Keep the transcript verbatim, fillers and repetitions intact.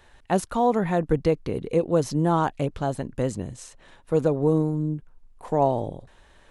As Calder had predicted, it was not a pleasant business for the wound crawl.